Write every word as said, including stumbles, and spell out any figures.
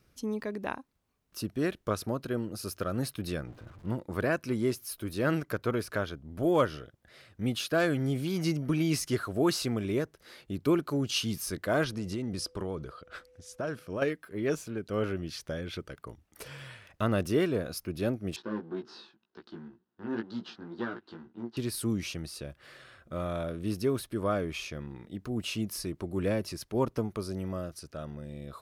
никогда. Теперь посмотрим со стороны студента. Ну, вряд ли есть студент, который скажет: «Боже, мечтаю не видеть близких восемь лет и только учиться каждый день без продыха». Ставь лайк, если тоже мечтаешь о таком. А на деле студент мечтает быть таким энергичным, ярким, интересующимся, э, везде успевающим, и поучиться, и погулять, и спортом позаниматься, там, и